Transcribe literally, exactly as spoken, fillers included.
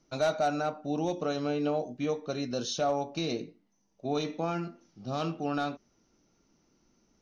ભાગાકારના પૂર્વ પ્રમેયનો ઉપયોગ કરી દર્શાવો કે કોઈ પણ ધન પૂર્ણાંક